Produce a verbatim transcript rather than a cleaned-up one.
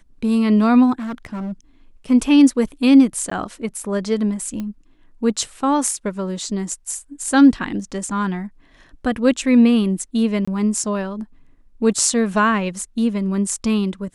being a normal outcome, contains within itself its legitimacy, which false revolutionists sometimes dishonor, but which remains even when soiled, which survives even when stained with